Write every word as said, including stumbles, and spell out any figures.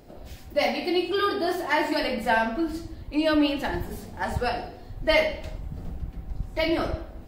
Then you can include this as your examples in your mains answers as well. Then tenure.